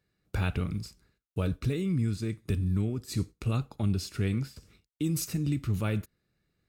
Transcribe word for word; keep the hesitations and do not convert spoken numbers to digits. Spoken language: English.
patterns. While playing music, the notes you pluck on the strings instantly provide